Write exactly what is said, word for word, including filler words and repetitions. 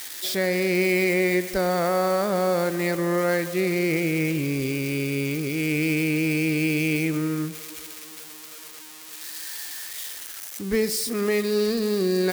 الشيطان الرجيم بسم الله